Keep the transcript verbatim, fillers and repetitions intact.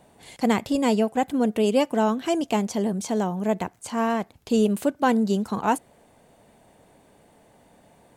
ขณะที่นายกรัฐมนตรีเรียกร้องให้มีการเฉลิมฉลองระดับชาติทีมฟุตบอลหญิงของออส